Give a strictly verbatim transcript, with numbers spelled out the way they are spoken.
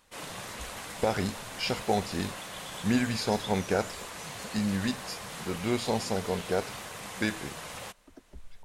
Paris, Charpentier, mille huit cent trente-quatre, in huit de deux cent cinquante-quatre pp.